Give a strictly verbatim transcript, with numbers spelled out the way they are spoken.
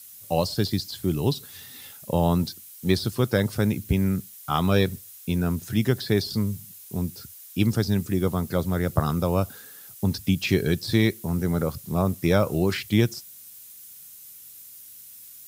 außer es ist zu viel los. Und mir ist sofort eingefallen, ich bin einmal in einem Flieger gesessen und ebenfalls in dem Flieger waren Klaus-Maria Brandauer und D J Ötzi und ich habe mir gedacht, wenn der anstürzt,